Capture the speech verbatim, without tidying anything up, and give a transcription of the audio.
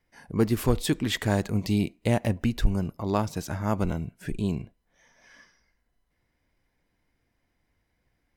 über die Vorzüglichkeit und die Ehrerbietungen Allahs des Erhabenen für ihn.